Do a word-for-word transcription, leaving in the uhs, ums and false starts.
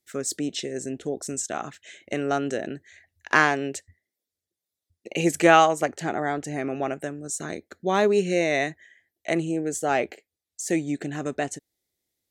for speeches and talks and stuff in London, and his girls like turned around to him, and one of them was like, "Why are we here?" And he was like, "So you can have a better..."